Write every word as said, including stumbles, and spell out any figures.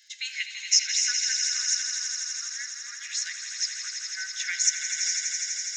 To be administered sometimes also with other quadricyclics or tricyclics.